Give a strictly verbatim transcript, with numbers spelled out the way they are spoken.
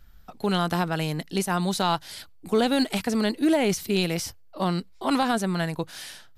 kuunnellaan tähän väliin lisää musaa, kun levyn ehkä semmoinen yleisfiilis on, on vähän semmoinen niin kuin